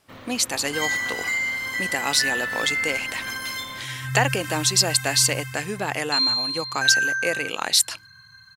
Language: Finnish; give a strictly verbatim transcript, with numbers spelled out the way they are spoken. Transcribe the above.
Mistä se johtuu? Mitä asialle voisi tehdä? Tärkeintä on sisäistää se, että hyvä elämä on jokaiselle erilaista.